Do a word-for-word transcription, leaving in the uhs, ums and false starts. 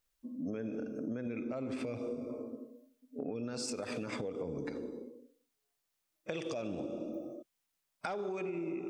من من الألفا ونسرح نحو الأوميجا. القانون: أول